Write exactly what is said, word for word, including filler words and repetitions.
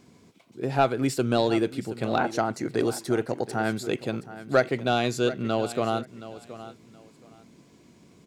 have at least a melody that people can latch onto. If they listen to it a couple times, they can recognize it and know what's going on.